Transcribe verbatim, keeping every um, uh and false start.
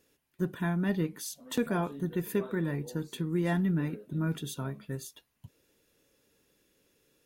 The paramedics took out the defibrillator to reanimate the motorcyclist.